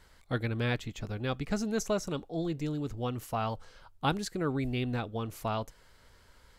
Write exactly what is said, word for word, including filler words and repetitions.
are going to match each other. Now, because in this lesson I'm only dealing with one file, I'm just going to rename that one file